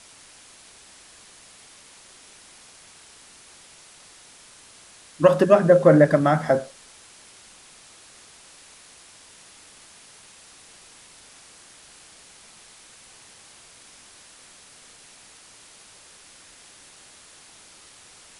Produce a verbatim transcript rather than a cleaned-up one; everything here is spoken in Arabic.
رحت لوحدك ولا كان معاك حد؟